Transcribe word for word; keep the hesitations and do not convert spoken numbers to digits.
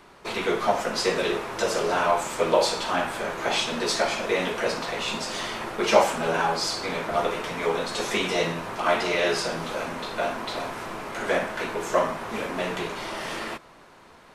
Pretty good conference in that it does allow for lots of time for question and discussion at the end of presentations, which often allows you know other people in the audience to feed in ideas and and, and uh, prevent people from you know maybe